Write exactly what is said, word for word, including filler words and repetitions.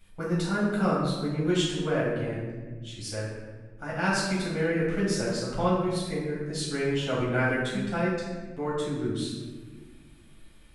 "When the time comes when you wish to wed again," she said, "I ask you to marry a princess upon whose finger this ring shall be neither too tight nor too loose."